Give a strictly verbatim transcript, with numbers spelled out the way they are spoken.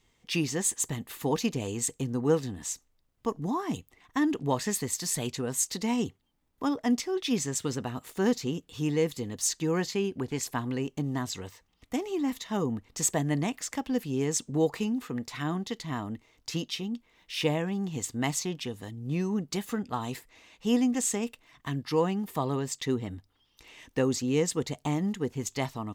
Jesus spent forty days in the wilderness. But why? And what has this to say to us today? Well, until Jesus was about thirty, he lived in obscurity with his family in Nazareth. Then he left home to spend the next couple of years walking from town to town, teaching, sharing his message of a new, different life, healing the sick and drawing followers to him. Those years were to end with his death on a